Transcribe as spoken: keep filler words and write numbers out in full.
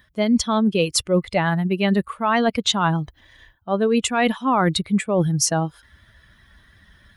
Then Tom Gates broke down and began to cry like a child, although he tried hard to control himself.